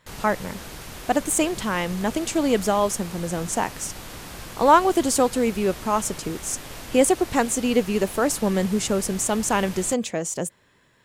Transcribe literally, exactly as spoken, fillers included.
partner. But at the same time, nothing truly absolves him from his own sex. Along with a desultory view of prostitutes, he has a propensity to view the first woman who shows him some sign of disinterest as